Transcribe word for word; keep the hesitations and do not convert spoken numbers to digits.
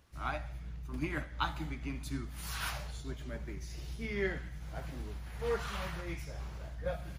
All right? From here, I can begin to switch my base here. I can reverse my base, back up.